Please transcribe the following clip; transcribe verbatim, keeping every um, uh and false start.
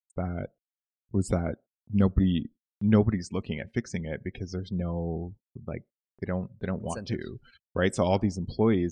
that was that nobody nobody's looking at fixing it because there's no like they don't they don't want Incentive. to, right? So all these employees